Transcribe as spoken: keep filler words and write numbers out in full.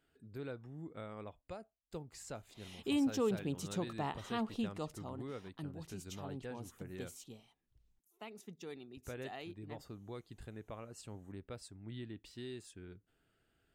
De la boue, euh, alors pas tant que ça finalement. Enfin, Ian ça, joined ça, me to talk about how he got on and what his challenge was for this year. Thanks for joining me today. Des morceaux de bois qui traînaient par là si on voulait pas se mouiller les pieds, se